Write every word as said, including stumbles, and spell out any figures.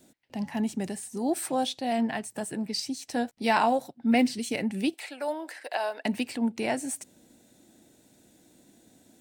dann kann ich mir das so vorstellen, als dass in Geschichte ja auch menschliche Entwicklung, äh, Entwicklung der Systeme